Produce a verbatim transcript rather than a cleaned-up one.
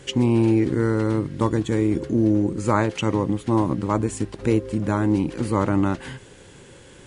događaj u Zaječaru, odnosno dvadeset peti dani Zorana